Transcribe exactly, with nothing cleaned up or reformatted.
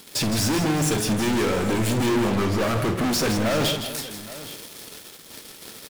Si vous aimez cette idée de vidéo où on me voit un peu plus à l'image,